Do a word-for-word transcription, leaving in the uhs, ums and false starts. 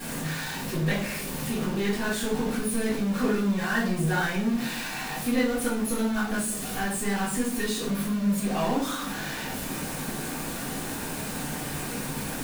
Beck figurierter Schokoküsse im Kolonialdesign. Viele Nutzer und Nutzerinnen haben das als sehr rassistisch empfunden, Sie auch.